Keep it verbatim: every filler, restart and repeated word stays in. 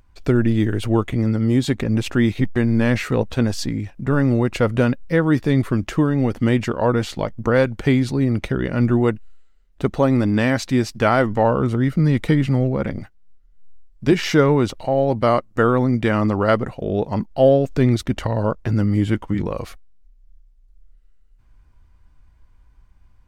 thirty years working in the music industry here in Nashville, Tennessee, during which I've done everything from touring with major artists like Brad Paisley and Carrie Underwood to playing the nastiest dive bars or even the occasional wedding. This show is all about barreling down the rabbit hole on all things guitar and the music we love.